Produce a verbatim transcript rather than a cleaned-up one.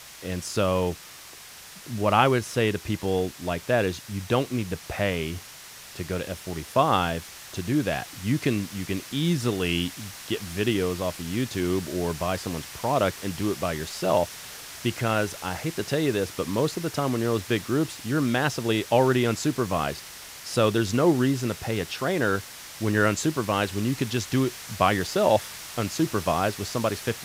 And so what I would say to people like that is you don't need to pay to go to F forty-five to do that. You can you can easily get videos off of YouTube or buy someone's product and do it by yourself, because I hate to tell you this, but most of the time when you're in those big groups, you're massively already unsupervised. So there's no reason to pay a trainer when you're unsupervised, when you could just do it by yourself, unsupervised, with somebody's fifty